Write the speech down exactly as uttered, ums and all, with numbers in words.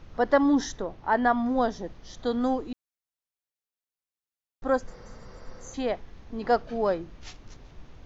потому что она может, что ну и просто вообще никакой.